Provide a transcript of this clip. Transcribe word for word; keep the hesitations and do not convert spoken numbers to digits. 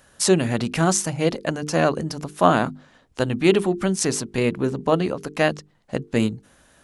Sooner had he cast the head and the tail into the fire than a beautiful princess appeared where the body of the cat had been.